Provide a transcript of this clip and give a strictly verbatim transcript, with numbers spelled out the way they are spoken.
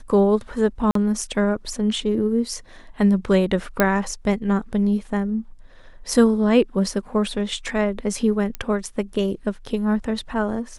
Gold was upon the stirrups and shoes, and the blade of grass bent not beneath them. So light was the courser's tread as he went towards the gate of King Arthur's palace.